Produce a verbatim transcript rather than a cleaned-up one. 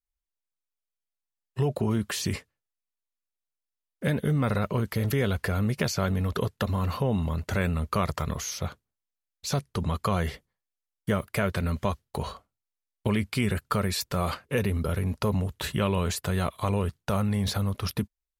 Luku yksi. En ymmärrä oikein vieläkään, mikä sai minut ottamaan homman Trennan kartanossa. Sattuma kai ja käytännön pakko. Oli kiire karistaa Edinburghin tomut jaloista ja aloittaa niin sanotusti